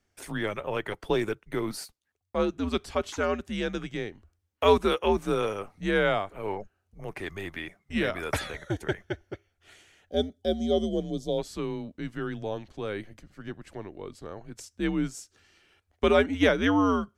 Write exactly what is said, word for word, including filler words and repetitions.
three on like a play that goes. Uh, there was a touchdown at the end of the game. Oh the oh the yeah. Oh okay maybe yeah. Maybe that's a negative three. and and the other one was also a very long play. I can forget which one it was now. It's it was, but I mean yeah they were